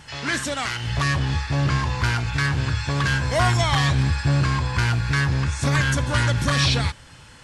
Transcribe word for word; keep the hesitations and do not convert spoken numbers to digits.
Listen up. Hold on. Time to bring the pressure.